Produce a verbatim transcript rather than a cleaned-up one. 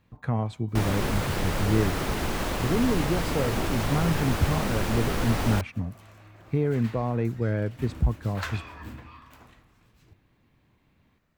Podcast will be very interesting for you. Rinwin Yosef is managing partner at Live International here in Bali, where this podcast is